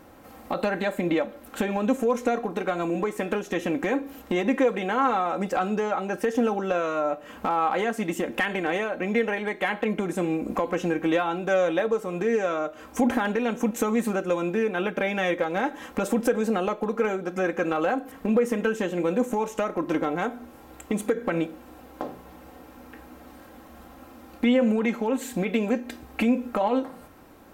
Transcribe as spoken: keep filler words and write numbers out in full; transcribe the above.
Authority of India. So இவங்க வந்து four star கொடுத்துருக்காங்க மும்பை சென்ட்ரல் ஸ்டேஷனுக்கு. எதுக்கு அப்படின்னா மீன்ஸ் அந்த அங்கே ஸ்டேஷனில் உள்ள ஐஆர்சிடிசி கேன்டீன் ஐயா Indian railway catering tourism corporation இருக்கு இல்லையா, அந்த லேபர்ஸ் வந்து food handle and food service விதத்தில் வந்து நல்ல ட்ரெயின் ஆகிருக்காங்க. ப்ளஸ் ஃபுட் சர்வீஸ் நல்லா கொடுக்குற விதத்தில் இருக்கிறதுனால மும்பை சென்ட்ரல் ஸ்டேஷனுக்கு வந்து ஃபோர் ஸ்டார் கொடுத்துருக்காங்க இன்ஸ்பெக்ட் பண்ணி. PM Modi holes meeting with king call